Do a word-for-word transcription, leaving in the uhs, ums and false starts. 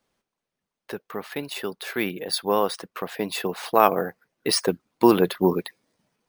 The provincial tree as well as the provincial flower is the bulletwood.